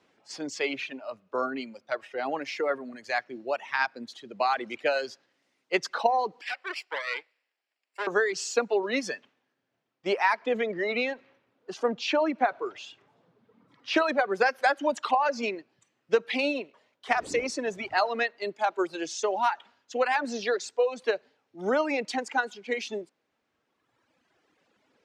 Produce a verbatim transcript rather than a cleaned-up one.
sensation of burning with pepper spray. I want to show everyone exactly what happens to the body, because it's called pepper spray for a very simple reason. The active ingredient is from chili peppers. Chili peppers, that's, that's what's causing the pain. Capsaicin is the element in peppers that is so hot. So what happens is you're exposed to really intense concentrations